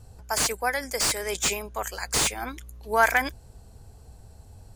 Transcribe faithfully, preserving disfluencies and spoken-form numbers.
Para apaciguar el deseo de Jean por la acción, Warren